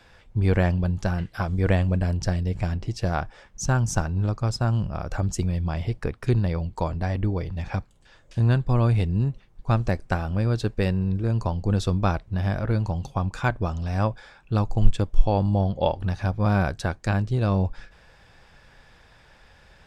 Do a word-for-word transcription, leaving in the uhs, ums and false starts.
มีแรงบันดาลมีแรงบันดาลใจในการที่จะสร้างสรรค์แล้วก็สร้างทำสิ่งใหม่ๆให้เกิดขึ้นในองค์กรได้ด้วยนะครับดังนั้นพอเราเห็นความแตกต่างไม่ว่าจะเป็นเรื่องของคุณสมบัตินะฮะเรื่องของความคาดหวังแล้วเราคงจะพอมองออกนะครับว่าจากการที่เรา